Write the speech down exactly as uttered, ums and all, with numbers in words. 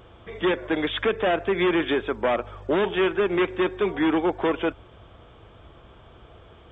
Mектептің ішкі тәртіп ережесі бар. Ол жерде мектептің бұйрығы көрсетілген.